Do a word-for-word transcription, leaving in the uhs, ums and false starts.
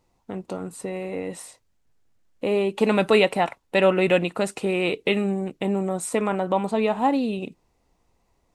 Entonces, eh, que no me podía quedar. Pero lo irónico es que en, en unas semanas vamos a viajar y,